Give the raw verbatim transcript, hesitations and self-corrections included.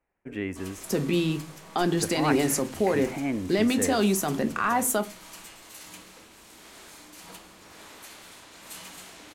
Jesus. To be understanding and supportive. Contend, Let me says. tell you something. I suffer.